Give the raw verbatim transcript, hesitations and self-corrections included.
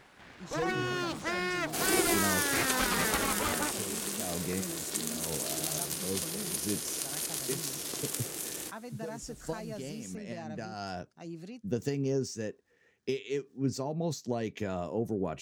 So, you know, style games, you know, uh, those things. It's, it's, it's a fun game, and uh, the thing is that it, it was almost like uh, Overwatch